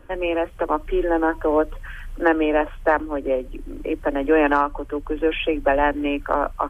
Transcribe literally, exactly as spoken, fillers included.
Nem éreztem a pillanatot, nem éreztem, hogy egy, éppen egy olyan alkotóközösségben lennék, a, a,